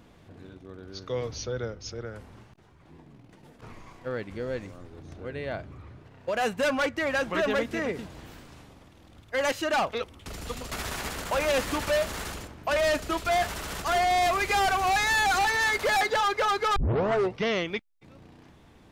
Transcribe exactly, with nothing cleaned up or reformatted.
It is what it is. Let's go. Say that. Say that. Get ready. Get ready. Where they at? Oh, that's them right there. That's right them right there. there. Air that shit out. Oh yeah, stupid. Oh yeah, stupid. Oh yeah, we got him. Oh yeah. Oh yeah. Gang, go, go, go. Gang, nigga.